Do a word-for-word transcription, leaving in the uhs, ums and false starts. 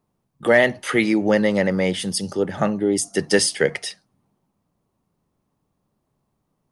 Grand Prix winning animations include Hungary's "The District".